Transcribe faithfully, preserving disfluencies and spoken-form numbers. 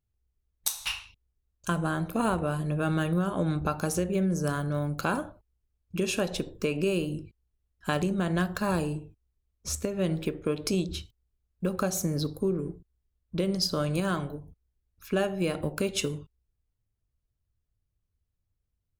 Abantu aba nibamanywa omu mpaka z'ebyemizaano nka Joshua Cheptegei, Halima Nakai, Stephen Kiprotich, Dorcas Nzukuru, Dennis Onyango, Flavia Okecho,